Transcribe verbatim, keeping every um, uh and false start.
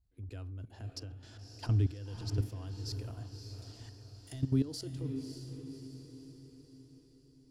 government had to come together just to find this guy. And we also talk